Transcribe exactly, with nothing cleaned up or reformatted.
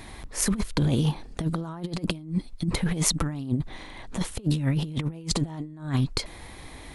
Swiftly there glided again into his brain the figure he had raised that night.